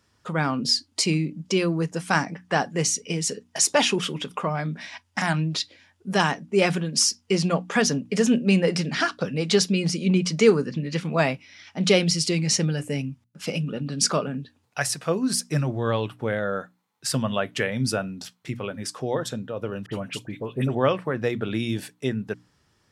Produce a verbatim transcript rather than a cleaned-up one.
grounds to deal with the fact that this is a special sort of crime and that the evidence is not present. It doesn't mean that it didn't happen. It just means that you need to deal with it in a different way. And James is doing a similar thing for England and Scotland. I suppose in a world where someone like James and people in his court and other influential people, in a world where they believe in the